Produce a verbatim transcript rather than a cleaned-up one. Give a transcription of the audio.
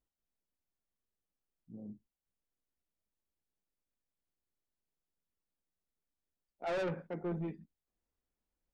Mm. Ah ouais, à cause du...